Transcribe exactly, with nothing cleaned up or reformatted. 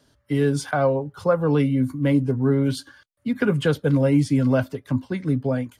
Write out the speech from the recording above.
is how cleverly you've made the ruse. You could have just been lazy and left it completely blank.